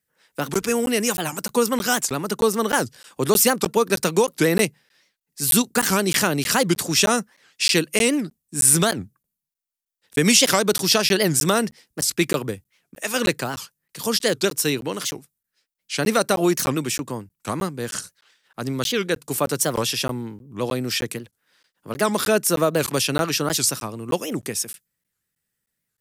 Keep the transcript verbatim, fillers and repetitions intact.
והרבה פעמים אומרים לי, אני, אבל למה אתה כל הזמן רץ? למה אתה כל הזמן רץ? עוד לא סיימת הפרויקט, לך תרגוע, תהנה. זו, ככה אני חי, אני חי בתחושה של אין זמן. ומי שחי בתחושה של אין זמן, מספיק הרבה. מעבר לכך, ככל שאתה יותר צעיר, בוא נחשוב. שאני ואתה רואי התחלנו בשוק ההון. כמה? בערך. אני משאיר את תקופת הצבא, ששם לא ראינו שקל. אבל גם אחרי הצבא, בערך בשנה הראשונה ששכרנו, לא ראינו כסף.